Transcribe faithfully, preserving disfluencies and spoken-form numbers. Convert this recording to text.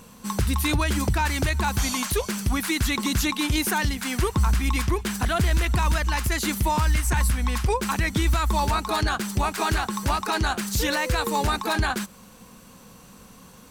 The thing where you carry make her feel it too. We feel jiggy jiggy inside living room. I be the group. I don't they make her wet like say she fall inside swimming pool. I they give her for one corner, one corner, one corner. She like her for one corner.